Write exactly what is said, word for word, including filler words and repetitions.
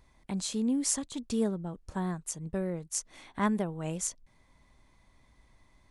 and she knew such a deal about plants and birds and their ways.